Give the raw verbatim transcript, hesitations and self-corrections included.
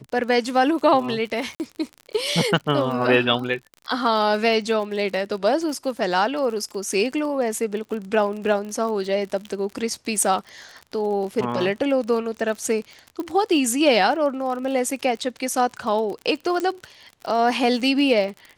पर वेज वालों का हाँ ऑमलेट है। तो वेज ऑमलेट। हाँ वेज ऑमलेट है, तो बस उसको फैला लो और उसको सेक लो, वैसे बिल्कुल ब्राउन ब्राउन सा हो जाए तब तक वो क्रिस्पी सा। तो फिर हाँ पलट लो दोनों तरफ से। तो बहुत इजी है यार, और नॉर्मल ऐसे केचप के साथ खाओ, एक तो मतलब हेल्दी भी है,